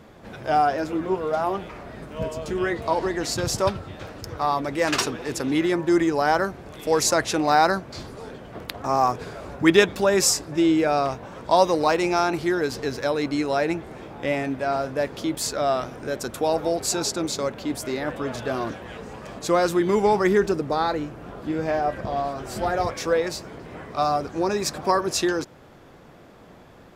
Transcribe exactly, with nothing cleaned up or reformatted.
Uh, as we move around, it's a two-rig outrigger system. Um, again, it's a, it's a medium-duty ladder, four-section ladder. Uh, we did place the uh, all the lighting on here is, is L E D lighting, and uh, that keeps uh, that's a twelve volt system, so it keeps the amperage down. So as we move over here to the body, you have uh, slide-out trays. Uh, one of these compartments here is